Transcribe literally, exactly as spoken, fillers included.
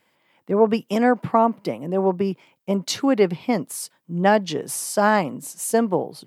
There will be inner prompting, and there will be intuitive hints, nudges, signs, symbols,